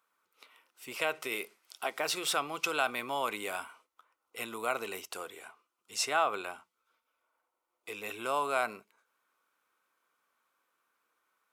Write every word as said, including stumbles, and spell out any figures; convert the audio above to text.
Fíjate, acá se usa mucho la memoria en lugar de la historia. Y se habla. El eslogan